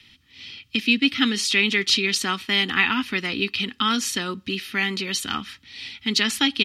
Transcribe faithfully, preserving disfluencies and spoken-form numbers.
If you become a stranger to yourself, then I offer that you can also befriend yourself. And just like